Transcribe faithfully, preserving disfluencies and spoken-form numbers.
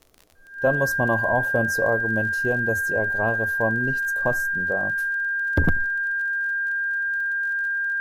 Dann muss man auch aufhören zu argumentieren, dass die Agrarreform nichts kosten darf.